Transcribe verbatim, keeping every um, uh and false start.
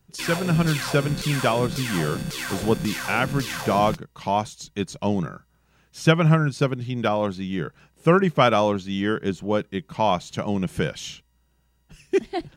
seven hundred seventeen dollars a year is what the average dog costs its owner. seven hundred seventeen dollars a year. thirty-five dollars a year is what it costs to own a fish.